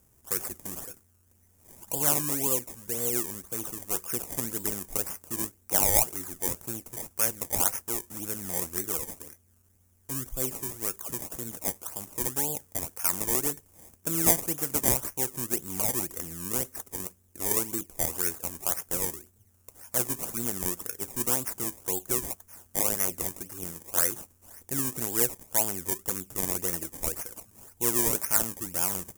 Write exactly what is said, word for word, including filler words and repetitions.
persecution. Around the world today, in places where Christians are being persecuted, God is working to spread the gospel even more vigorously. In places where Christians are comfortable and accommodated, the message of the gospel can get muddied and mixed in worldly pleasures and prosperity. As it's human nature, if we don't stay focused on an identity in Christ, then we can risk falling victim to an identity crisis, where we are trying to balance